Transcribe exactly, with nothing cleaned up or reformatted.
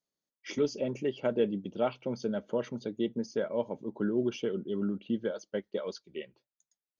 Schlussendlich hat er die Betrachtung seiner Forschungsergebnisse auch auf ökologische und evolutive Aspekte ausgedehnt.